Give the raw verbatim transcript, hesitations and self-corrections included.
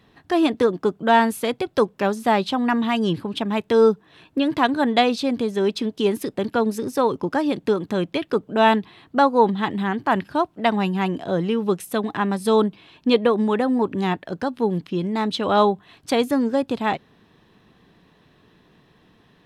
Các hiện tượng cực đoan sẽ tiếp tục kéo dài trong năm hai nghìn không trăm hai mươi tư. Những tháng gần đây trên thế giới chứng kiến sự tấn công dữ dội của các hiện tượng thời tiết cực đoan, bao gồm hạn hán tàn khốc đang hoành hành ở lưu vực sông Amazon, nhiệt độ mùa đông ngột ngạt ở các vùng phía Nam châu Âu, cháy rừng gây thiệt hại